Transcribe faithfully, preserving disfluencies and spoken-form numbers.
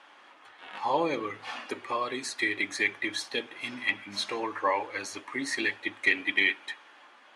However, the party's state executive stepped in and installed Rao as the pre-selected candidate.